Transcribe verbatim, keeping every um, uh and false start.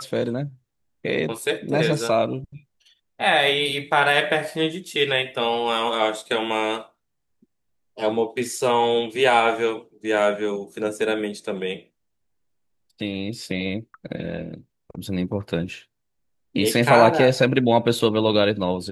férias, né? Com É certeza. necessário. É, e, e Pará é pertinho de ti, né? Então, eu, eu acho que é uma, é uma opção viável, viável financeiramente também. Sim, sim. É, isso é importante. E E, sem falar que é cara, sempre bom a pessoa ver lugares novos